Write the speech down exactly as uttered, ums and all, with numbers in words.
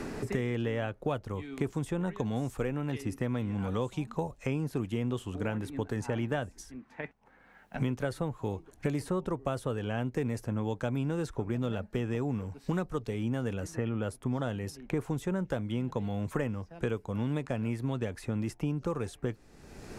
T L A cuatro, que funciona como un freno en el sistema inmunológico e instruyendo sus grandes potencialidades. Mientras Sonjo realizó otro paso adelante en este nuevo camino descubriendo la P D uno, una proteína de las células tumorales que funcionan también como un freno, pero con un mecanismo de acción distinto respecto